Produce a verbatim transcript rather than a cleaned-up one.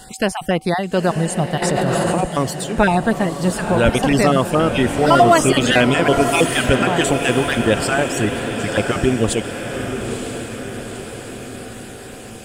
C'était certain qu'hier, il doit dormir ce matin. Ah, penses-tu? Ben, peut-être, je sais pas. Avec les enfants, des fois, ah, on ne ouais, sait jamais. Peut-être, peut-être que son cadeau d'anniversaire, c'est, c'est que la copine va s'occuper